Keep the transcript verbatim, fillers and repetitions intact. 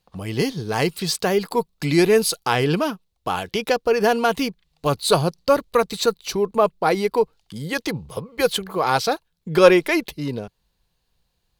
मैले लाइफस्टाइलको क्लियरेन्स आइलमा पार्टीका परिधानमाथि पचहत्तर प्रतिशत छुटमा पाइएको यति भव्य छुटको आशा गरेकै थिइनँ।